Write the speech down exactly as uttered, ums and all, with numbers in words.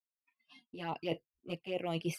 Ja, ja, ja kerroinkin